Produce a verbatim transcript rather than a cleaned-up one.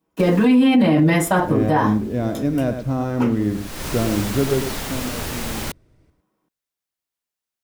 Yeah, in that time, we've done exhibits.